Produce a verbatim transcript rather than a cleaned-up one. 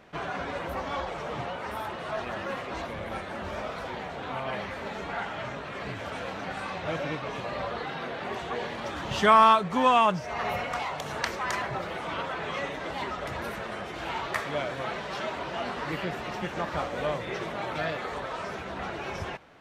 Shaw, go on. Yeah, because it's good knockout below.